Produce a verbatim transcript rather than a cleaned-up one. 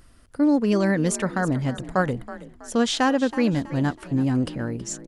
Colonel Wheeler and Mister Harmon had departed, so a shout of agreement went up from the young Careys.